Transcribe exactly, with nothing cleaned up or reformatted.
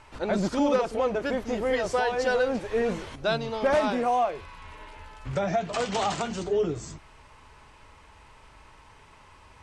And, and the school that's won the fifty freestyle challenge is Danny Dandy High. They had over a hundred orders.